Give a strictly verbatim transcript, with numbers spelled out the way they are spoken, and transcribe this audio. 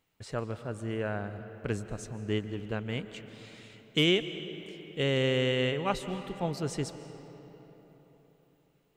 Marcelo vai fazer a apresentação dele devidamente. E é, o assunto, como vocês